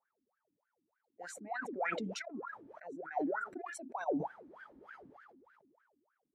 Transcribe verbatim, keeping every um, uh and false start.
This man's going to jump as the mayor of principal.